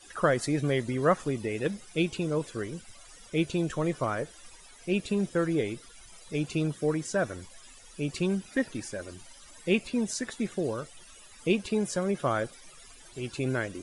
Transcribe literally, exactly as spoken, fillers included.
crises may be roughly dated eighteen oh three, eighteen twenty-five, eighteen thirty-eight, eighteen forty-seven, eighteen fifty-seven, eighteen sixty-four, eighteen seventy-five, eighteen ninety.